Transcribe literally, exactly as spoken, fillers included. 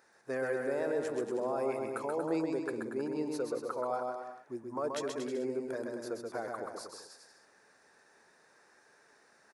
Their advantage would lie in combing the convenience of a cot with much of the independence of pack horses.